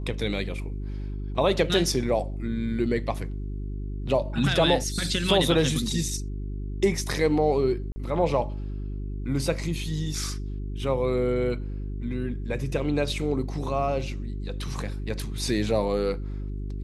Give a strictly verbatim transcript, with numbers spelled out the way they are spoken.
Captain America, je trouve. En vrai, Captain, ouais. c'est genre le mec parfait. Genre, après, littéralement, ouais, sens de la justice, extrêmement, euh, vraiment genre, le sacrifice, genre, euh, le, la détermination, le courage, il y a tout, frère, il y a tout. C'est genre, euh,